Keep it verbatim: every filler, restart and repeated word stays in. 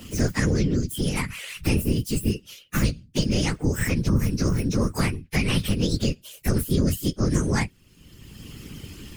说繁文缛节啦，但是就是会变得要过很多很多很多关，本来可能一个东西我写过弄完。